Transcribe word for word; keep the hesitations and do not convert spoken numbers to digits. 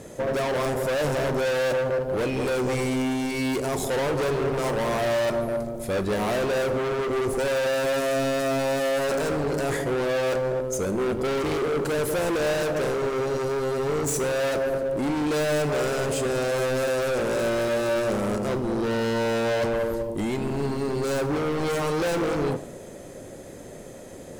قدر فهدى والذي أخرج المرعى فجعله غثاء أحوى سنقرئك فلا تنسى إلا ما شاء الله إنه يعلم